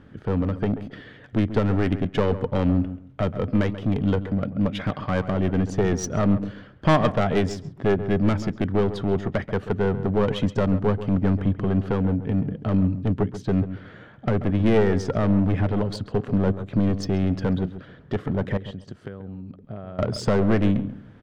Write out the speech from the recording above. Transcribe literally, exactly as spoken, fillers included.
film, and I think we've done a really good job on of, of making it look much, much higher value than it is. Um, part of that is the, the massive goodwill towards Rebecca for the, the work she's done working with young people in film in in, um, in Brixton over the years. Um, we had a lot of support from the local community in terms of different locations to film. Uh, so really,